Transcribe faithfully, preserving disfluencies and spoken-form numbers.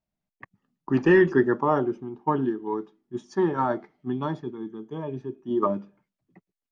Kuid eelkõige paelus mind Hollywood, just see aeg, mil naised olid veel tõelised diivad.